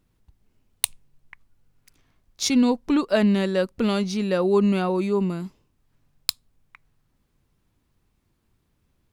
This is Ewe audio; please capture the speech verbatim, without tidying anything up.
Tsinokplu ene le kplɔ dzi le wo nɔewo yome.